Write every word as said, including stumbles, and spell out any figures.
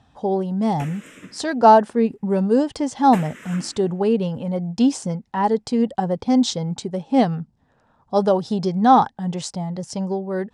holy men, Sir Godfrey removed his helmet and stood waiting in a decent attitude of attention to the hymn, although he did not understand a single word